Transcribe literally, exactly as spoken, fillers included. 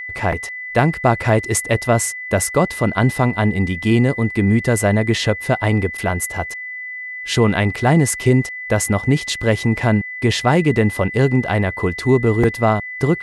Dankbarkeit. Dankbarkeit ist etwas, das Gott von Anfang an in die Gene und Gemüter seiner Geschöpfe eingepflanzt hat. Schon ein kleines Kind, das noch nicht sprechen kann, geschweige denn von irgendeiner Kultur berührt war, drückt